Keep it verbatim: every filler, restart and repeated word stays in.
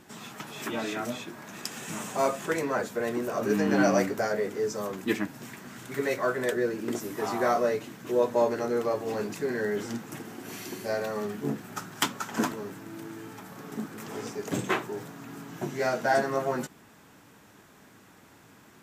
Yada yada. Uh, pretty much, but I mean the other thing that I like about it is um. Your turn. You can make ArcaNet really easy because you got like blow up bulb and other level one tuners that um. This is cool. You got that in level one.